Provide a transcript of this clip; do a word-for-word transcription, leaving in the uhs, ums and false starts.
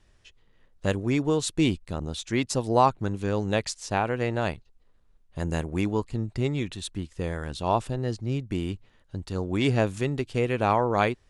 that we will speak on the streets of Lockmanville next Saturday night, and that we will continue to speak there as often as need be until we have vindicated our right